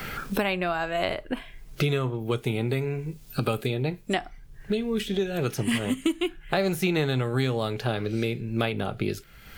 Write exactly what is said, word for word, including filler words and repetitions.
but I know of it. Do you know what the ending, about the ending? No. Maybe we should do that at some point. I haven't seen it in a real long time. It may, might not be as